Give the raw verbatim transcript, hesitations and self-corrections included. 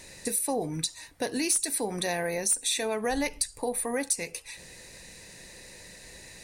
Deformed, but least deformed areas show a relict porphyritic